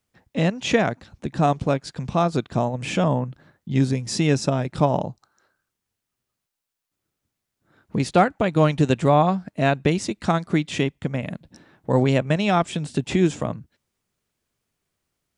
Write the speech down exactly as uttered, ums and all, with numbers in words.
and check the complex composite column shown using C S I Call. We start by going to the Draw, Add Basic Concrete Shape command, where we have many options to choose from.